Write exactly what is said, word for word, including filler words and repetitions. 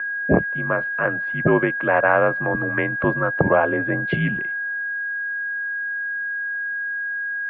últimas han sido declaradas monumentos naturales en Chile.